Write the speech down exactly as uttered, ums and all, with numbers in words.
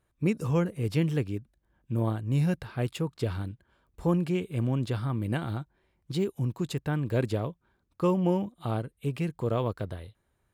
ᱢᱤᱫᱦᱚᱲ ᱮᱡᱮᱱᱴ ᱞᱟᱹᱜᱤᱫ ᱱᱚᱣᱟ ᱱᱤᱦᱟᱹᱛ ᱦᱟᱭᱪᱚᱠ ᱡᱟᱦᱟᱱ ᱯᱷᱳᱱᱜᱮ ᱮᱢᱚᱱ ᱡᱟᱦᱟᱸ ᱢᱮᱱᱟᱜᱼᱟ ᱡᱮ ᱩᱱᱠᱩ ᱪᱮᱛᱟᱱ ᱜᱟᱨᱡᱟᱣ, ᱠᱟᱹᱣᱢᱟᱹᱣ ᱟᱨ ᱮᱜᱮᱨ ᱠᱚᱨᱟᱣ ᱟᱠᱟᱫᱟᱭ ᱾